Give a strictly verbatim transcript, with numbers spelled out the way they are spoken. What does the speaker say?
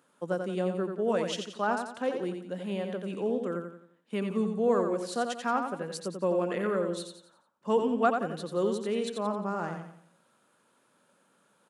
that the younger boy should clasp tightly the hand of the older, him who bore with such confidence the bow and arrows, potent weapons of those days gone by.